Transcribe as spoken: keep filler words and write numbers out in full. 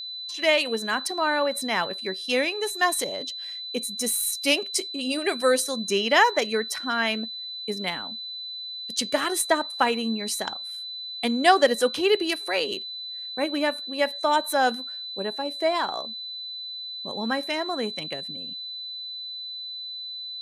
yesterday. It was not tomorrow. It's now. If you're hearing this message, it's distinct universal data that your time is now. But you got to stop fighting yourself and know that it's okay to be afraid, right? We have, we have thoughts of, what if I fail? What will my family think of me?